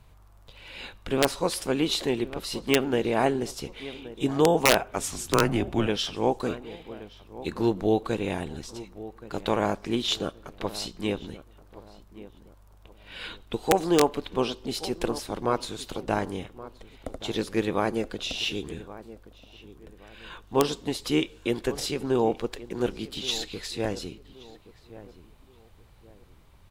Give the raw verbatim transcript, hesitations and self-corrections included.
Превосходство личной или повседневной реальности и новое осознание более широкой и глубокой реальности, которая отлична от повседневной. Духовный опыт может нести трансформацию страдания через горевание к очищению. Может нести интенсивный опыт энергетических связей.